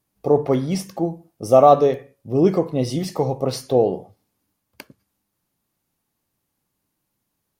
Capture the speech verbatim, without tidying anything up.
Про поїздку заради Великокнязівського престолу